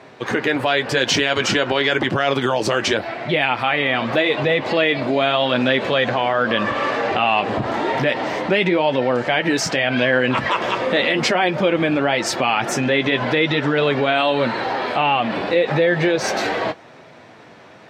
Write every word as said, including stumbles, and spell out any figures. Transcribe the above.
A quick invite to championship. Boy, you got to be proud of the girls, aren't you? Yeah, I am. They they played well and they played hard, and um, they they do all the work. I just stand there and and try and put them in the right spots, and they did they did really well. And um, it, they're just